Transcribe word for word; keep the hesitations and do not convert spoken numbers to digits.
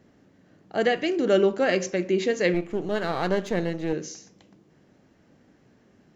adapting to the local expectations and recruitment are other challenges